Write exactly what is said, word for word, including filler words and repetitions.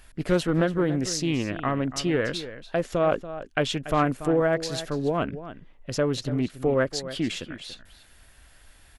Because remembering the scene in Armentières, I thought I should find four axes for one, as I was to meet four executioners.